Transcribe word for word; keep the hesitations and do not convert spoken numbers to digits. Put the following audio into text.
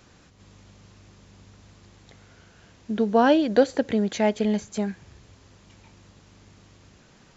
дубаи достопримечательности